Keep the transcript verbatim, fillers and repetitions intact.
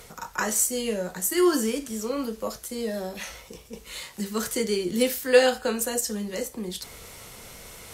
assez, euh, assez osé, disons, de porter, euh, de porter les, les fleurs comme ça sur une veste, mais je trouve